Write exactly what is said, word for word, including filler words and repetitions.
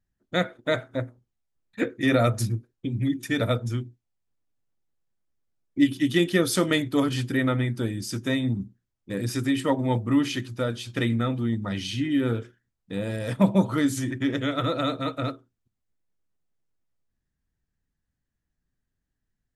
Irado. Muito irado. E, e quem que é o seu mentor de treinamento aí? Você tem, é, você tem tipo, alguma bruxa que tá te treinando em magia? É, alguma coisa assim.